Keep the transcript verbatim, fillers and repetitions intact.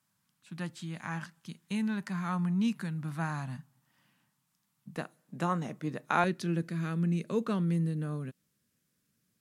Zodat je je eigenlijk je innerlijke harmonie kunt bewaren. Da- dan heb je de uiterlijke harmonie ook al minder nodig.